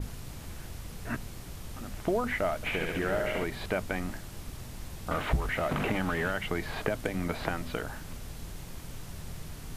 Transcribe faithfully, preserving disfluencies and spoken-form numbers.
On a four-shot tip, you're actually stepping, or a four-shot camera, you're actually stepping the sensor.